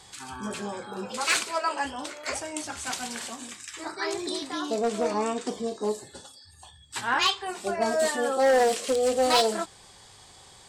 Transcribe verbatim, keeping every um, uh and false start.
Mag-notebook. Bakit walang ano? Saan yung saksakan nito? Dito. Tawag na ang tekniko. Ha? Microphone. Microphone.